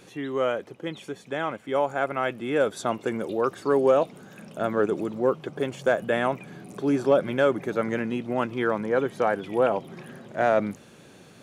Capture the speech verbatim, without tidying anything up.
To, uh, to pinch this down, if y'all have an idea of something that works real well, um, or that would work to pinch that down, please let me know, because I'm going to need one here on the other side as well. Um,